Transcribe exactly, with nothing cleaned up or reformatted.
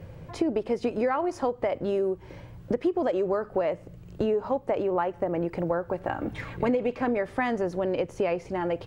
too, because you, you're always hope that you, the people that you work with, you hope that you like them and you can work with them. When they become your friends is when it's the icing on the cake.